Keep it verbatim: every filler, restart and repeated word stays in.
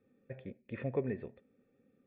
Qui, qui font comme les autres.